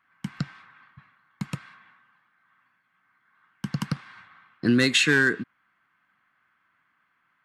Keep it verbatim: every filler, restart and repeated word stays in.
And make sure